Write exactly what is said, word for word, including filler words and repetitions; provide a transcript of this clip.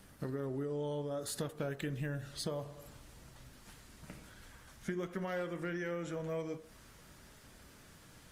I've got to wheel all that stuff back in here. So if you looked at my other videos, you'll know that